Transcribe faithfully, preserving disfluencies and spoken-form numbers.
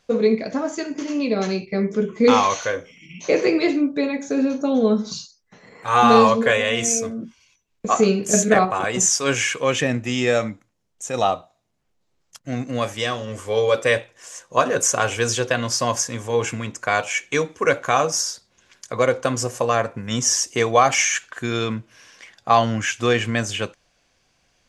Estou a brincar. Estava a ser um bocadinho irónica, porque Ah, ok. eu tenho mesmo pena que seja tão longe. Ah, Mas ok, não é isso. é. Ah, Sim, é adorava. pá, isso hoje, hoje em dia, sei lá, um, um avião, um voo, até. Olha, às vezes até não são assim voos muito caros. Eu, por acaso, agora que estamos a falar nisso, eu acho que há uns dois meses